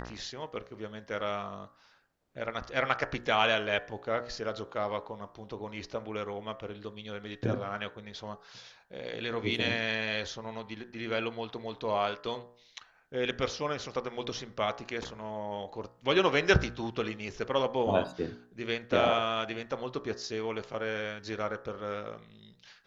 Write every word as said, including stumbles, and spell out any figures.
tantissimo perché ovviamente era, era una, era una capitale all'epoca che se la giocava con, appunto, con Istanbul e Roma per il dominio del Sì, Mediterraneo, quindi insomma eh, le sì, sì. rovine sono di, di livello molto molto alto. Eh, le persone sono state molto simpatiche, sono cor- vogliono venderti tutto all'inizio, però Eh dopo sì, chiaro. diventa, diventa molto piacevole fare girare per, ehm,